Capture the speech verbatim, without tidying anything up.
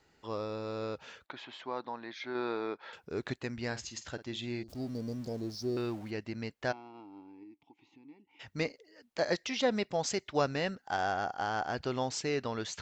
heu, que ce soit dans les jeux, heu, que tu aimes bien, style stratégie et tout, mais même dans les jeux où il y a des méta heu, professionnels. Mais, tu as tu jamais pensé toi-même à à à te lancer dans le